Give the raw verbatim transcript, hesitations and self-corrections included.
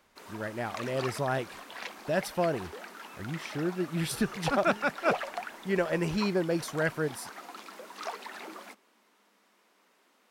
you right now. And Ed is like, that's funny. Are you sure that you're still John? You know, and he even makes reference